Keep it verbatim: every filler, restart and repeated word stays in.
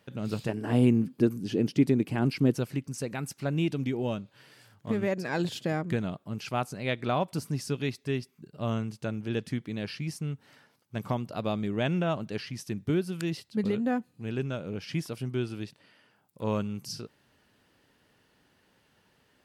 Und dann sagt er, nein, da entsteht hier eine Kernschmelze, da fliegt uns der ganze Planet um die Ohren. Und, wir werden alle sterben. Genau. Und Schwarzenegger glaubt es nicht so richtig und dann will der Typ ihn erschießen. Dann kommt aber Miranda und erschießt den Bösewicht. Melinda. Oder, Melinda oder schießt auf den Bösewicht. Und